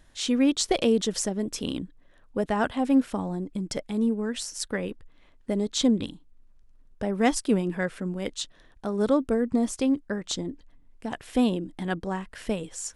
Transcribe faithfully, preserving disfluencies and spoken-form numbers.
She reached the age of seventeen without having fallen into any worse scrape than a chimney, by rescuing her from which a little bird-nesting urchin got fame and a black face.